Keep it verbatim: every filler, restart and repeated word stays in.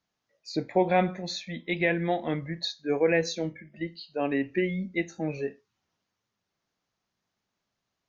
Ce programme poursuit également un but de relations publiques dans les pays étrangers.